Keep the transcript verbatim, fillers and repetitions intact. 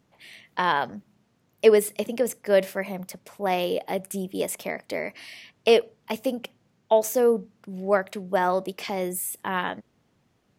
um, it was, I think it was good for him to play a devious character. It, I think, also worked well because um,